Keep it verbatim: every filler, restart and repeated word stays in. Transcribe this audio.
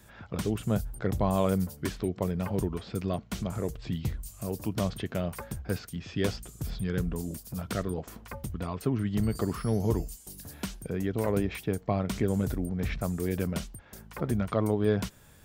Ale to už jsme krpálem vystoupali nahoru do sedla na Hrobcích a odtud nás čeká hezký sjezd směrem dolů na Karlov. V dálce už vidíme Krušnou horu. Je to ale ještě pár kilometrů, než tam dojedeme. Tady na Karlově